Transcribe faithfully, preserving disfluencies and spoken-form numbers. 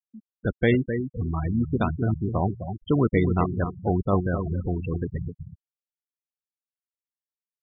特卑同埋伊斯蘭真主黨將會被納入澳洲嘅部組織。